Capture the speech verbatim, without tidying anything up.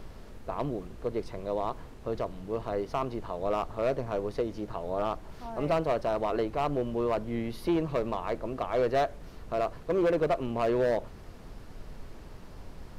減緩個疫情嘅話，佢就唔會係三字頭噶啦，佢一定係會四字頭噶啦。咁爭在就係話你而家會唔會話預先去買咁解嘅啫，係啦。咁如果你覺得唔係喎，